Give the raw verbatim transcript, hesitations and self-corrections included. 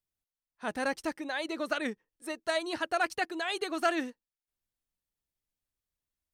働きたくないでござる。絶対に働きたくないでござる。